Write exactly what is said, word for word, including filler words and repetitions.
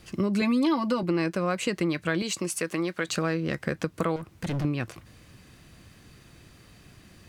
Ну, для меня удобно. Это вообще-то не про личность, это не про человека, это про предмет.